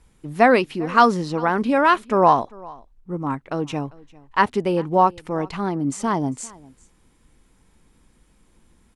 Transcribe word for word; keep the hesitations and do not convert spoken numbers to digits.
Very few houses around here after all, remarked Ojo, after they had walked for a time in silence.